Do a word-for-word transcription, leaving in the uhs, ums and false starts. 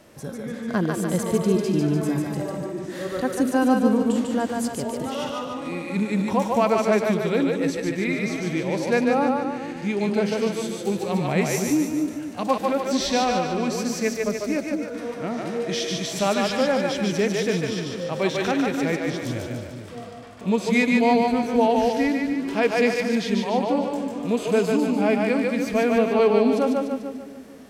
Alles S P D-Team sagte. Taxifahrer Buluc bleibt skeptisch. Im, Im Kopf war das halt so drin, S P D ist für die Ausländer, die unterstützt uns am meisten. Aber vierzig Jahre, wo ist das jetzt passiert? Ja? Ich, ich zahle Steuern, ich bin selbstständig, aber ich kann jetzt halt nicht mehr. Muss jeden Morgen fünf Uhr aufstehen, halb sechs bin ich im Auto, muss versuchen, halt irgendwie zweihundert Euro Umsatz